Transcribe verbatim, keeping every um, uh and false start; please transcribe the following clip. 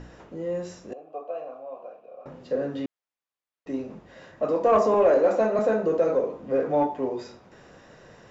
Yes, then Dota is like one of like the challenging thing. But Dota also like last time last time Dota got very more pros.